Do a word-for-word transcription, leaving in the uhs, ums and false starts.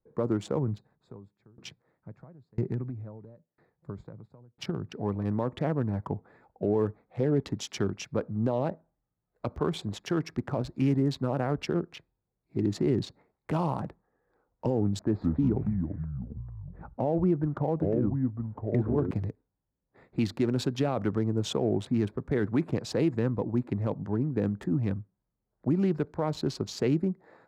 Brother so-and-so's church. I try to say it'll be held at First Apostolic Church or Landmark Tabernacle or Heritage Church, but not a person's church, because it is not our church. It is his. God owns this field. All we have been called to do we have been called is work in it. He's given us a job to bring in the souls he has prepared. We can't save them, but we can help bring them to him. We leave the process of saving